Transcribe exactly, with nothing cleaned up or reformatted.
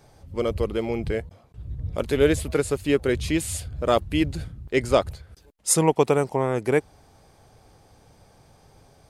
vânător de munte. Artileristul trebuie să fie precis, rapid, exact. Sunt locotenent colonel Grec.